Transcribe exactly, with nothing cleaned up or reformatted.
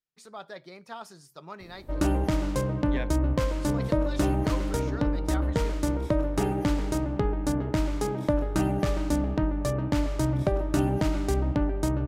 about that game toss is it's the Monday night game. Yeah. So like unless you know for sure that McCaffrey's